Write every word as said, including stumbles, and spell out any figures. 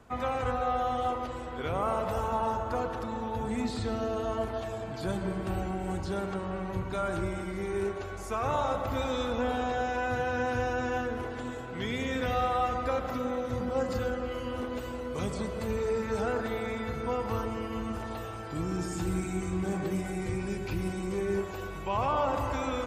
राधा का तू ही श्याम, जन्मों जन्म का ही साथ है। मीरा का तू भजन, भजते हरि पवन, तुलसी में भी लिखी बात